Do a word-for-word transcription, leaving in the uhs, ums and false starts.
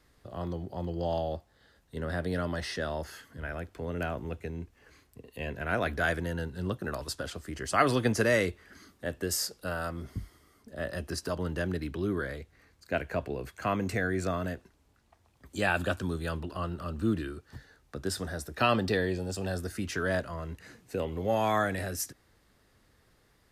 on the on the wall, you know, having it on my shelf, and I like pulling it out and looking, and, and I like diving in and, and looking at all the special features. So I was looking today at this um, at this Double Indemnity Blu-ray. It's got a couple of commentaries on it. Yeah, I've got the movie on on on Vudu, but this one has the commentaries, and this one has the featurette on film noir, and it has